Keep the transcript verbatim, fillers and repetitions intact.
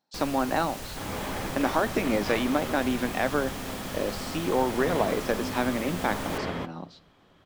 someone else. And the hard thing is that you might not even ever uh, see or realize that it's having an impact on someone else.